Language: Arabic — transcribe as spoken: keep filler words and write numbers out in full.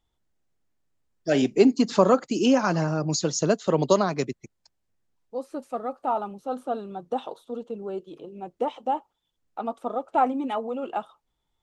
طيب انت اتفرجتي ايه على مسلسلات في رمضان عجبتك؟ بص، اتفرجت على مسلسل المداح أسطورة الوادي. المداح ده انا اتفرجت عليه من اوله لاخره.